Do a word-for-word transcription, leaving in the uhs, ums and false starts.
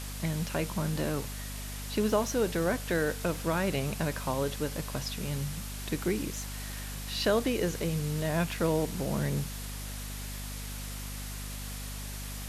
and Taekwondo. She was also a director of riding at a college with equestrian degrees. Shelby is a natural-born